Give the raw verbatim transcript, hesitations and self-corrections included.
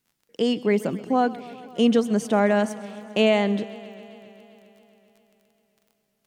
eight, Grace Unplugged, Angels in the Stardust, and